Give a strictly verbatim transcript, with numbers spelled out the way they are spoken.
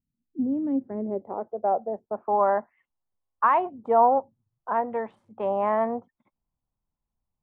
me and my friend had talked about this before. I don't understand